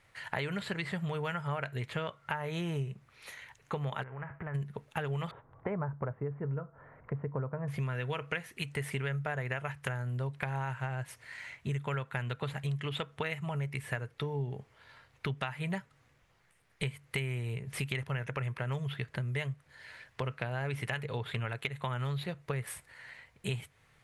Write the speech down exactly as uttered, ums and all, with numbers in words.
Hay unos servicios muy buenos ahora. De hecho, hay como algunas plan- algunos temas, por así decirlo, que se colocan encima de WordPress y te sirven para ir arrastrando cajas, ir colocando cosas. Incluso puedes monetizar tu, tu página, este, si quieres ponerte, por ejemplo, anuncios también por cada visitante, o si no la quieres con anuncios, pues